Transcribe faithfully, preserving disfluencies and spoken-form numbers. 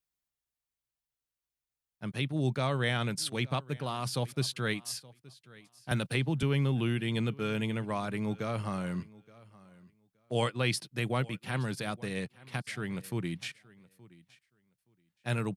And people will go around and sweep up the glass off the streets, and the people doing the looting and the burning and the rioting will go home. Or at least there won't be cameras out there capturing the footage. And it'll